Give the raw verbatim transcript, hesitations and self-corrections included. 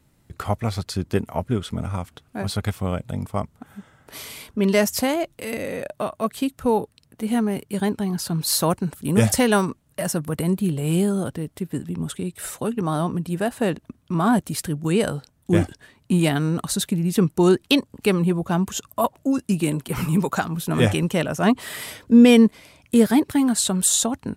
kobler sig til den oplevelse, man har haft, ja. Og så kan få erindringen frem. Men lad os tage øh, og, og kigge på det her med erindringer som sådan. Fordi nu ja. taler om, altså, hvordan de er lavet, og det, det ved vi måske ikke frygtelig meget om, men de er i hvert fald meget distribueret ud ja. i hjernen, og så skal de ligesom både ind gennem hippocampus og ud igen gennem hippocampus, når man ja. genkalder sig. Ikke? Men erindringer som sådan,